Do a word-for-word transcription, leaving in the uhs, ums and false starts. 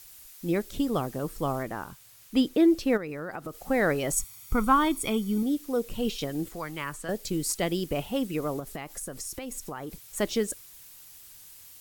near Key Largo, Florida. The interior of Aquarius provides a unique location for NASA to study behavioral effects of spaceflight, such as